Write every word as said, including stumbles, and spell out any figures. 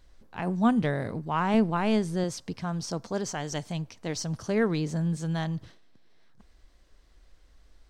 I wonder why, why has this become so politicized? I think there's some clear reasons. And then